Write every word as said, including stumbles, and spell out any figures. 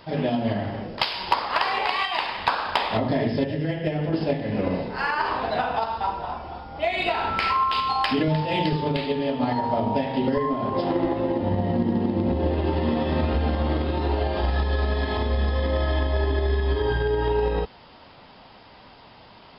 Down there. Okay, set your drink down for a second, though. There you go. You know, it's dangerous when they give me a microphone. Thank you very much.